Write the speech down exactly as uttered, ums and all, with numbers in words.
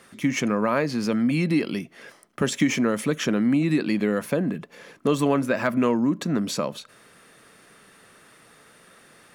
Persecution arises immediately. Persecution or affliction, immediately they're offended. Those are the ones that have no root in themselves.